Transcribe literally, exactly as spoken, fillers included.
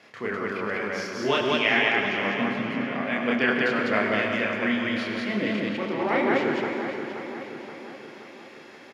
Twitter threads, what the actors are talking about, what their concerns about reuses, images, what the writers are talking about.